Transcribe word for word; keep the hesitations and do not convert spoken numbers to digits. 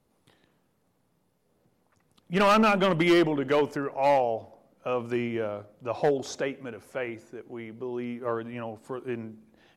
You know, I'm not going to be able to go through all of the uh, the whole statement of faith that we believe, or you know, for in